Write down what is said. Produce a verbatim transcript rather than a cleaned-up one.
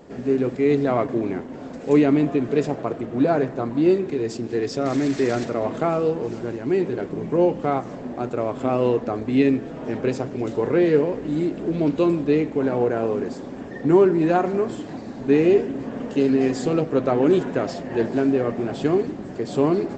de lo que es la vacuna. Obviamente empresas particulares también que desinteresadamente han trabajado honorariamente, la Cruz Roja, ha trabajado también empresas como el Correo y un montón de colaboradores. No olvidarnos de quienes son los protagonistas del plan de vacunación, que son